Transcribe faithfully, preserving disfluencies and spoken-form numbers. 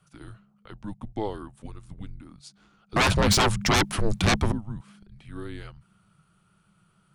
There, I broke a bar of one of the windows. I let myself drop from the top of a roof, and here I am.